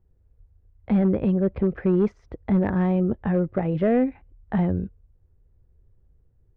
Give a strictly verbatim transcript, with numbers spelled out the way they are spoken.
an Anglican priest, and I'm a writer. Um,